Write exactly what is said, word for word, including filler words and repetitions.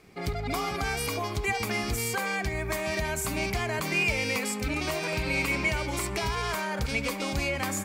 No más ponte a pensar, verás mi cara tienes de venirme a buscar, ni que tuvieras